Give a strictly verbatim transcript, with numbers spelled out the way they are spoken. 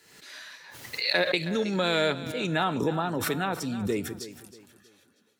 Uh, ik noem uh, één naam, Romano Fenati, David.